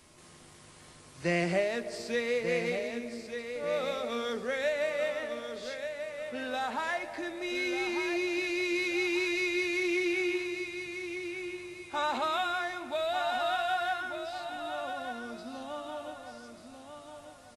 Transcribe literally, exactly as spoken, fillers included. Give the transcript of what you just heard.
That says a wretch like me, I once was lost,